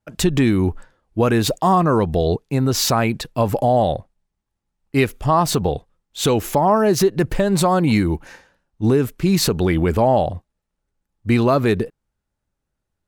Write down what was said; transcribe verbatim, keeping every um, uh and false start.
to do what is honorable in the sight of all. If possible, so far as it depends on you, live peaceably with all. Beloved,